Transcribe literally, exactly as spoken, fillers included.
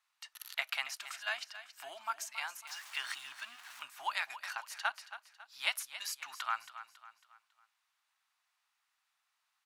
Erkennst du vielleicht, wo Max Ernst gerieben und wo er gekratzt hat? Jetzt bist du dran.